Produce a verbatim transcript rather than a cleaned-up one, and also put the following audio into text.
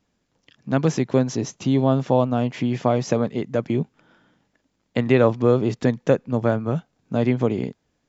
Number sequence is T one four nine three five seven eight W and date of birth is twenty third November nineteen forty eight